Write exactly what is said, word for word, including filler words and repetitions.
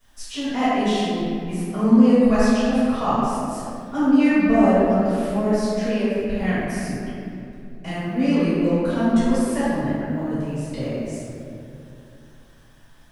question at issue is only a question of costs, a mere bud on the forest tree of the parent suit, and really will come to a settlement one of these days.